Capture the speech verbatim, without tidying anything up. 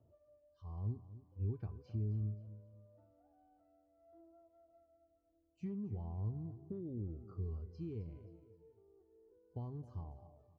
唐·刘长卿。君王不可见，芳草